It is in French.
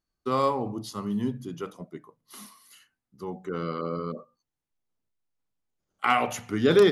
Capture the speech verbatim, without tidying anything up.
ça, au bout de cinq minutes, tu es déjà trempé, quoi. Donc, heu, alors tu peux y aller,